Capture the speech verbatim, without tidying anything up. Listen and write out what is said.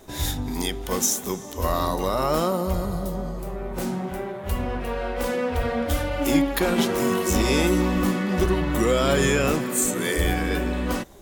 не поступала. И каждый день другая цель.